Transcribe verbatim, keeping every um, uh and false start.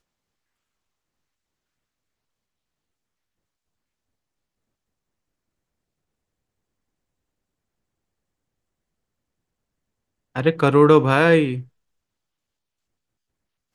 अरे करोड़ों भाई।